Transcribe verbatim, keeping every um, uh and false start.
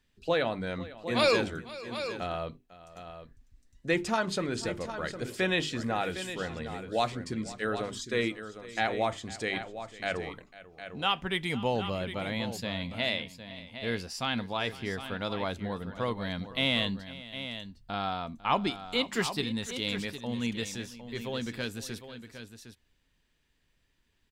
play on them in the oh, desert. Oh, oh. Uh, uh, they've timed some of this stuff up right. The finish is not as friendly. Washington's Arizona State, at Washington State, at Oregon. Not predicting a bowl, bud, but I am saying, hey, there's a sign of life here for an otherwise Morgan program, and um, I'll be interested in this game if only this is, if only because this is.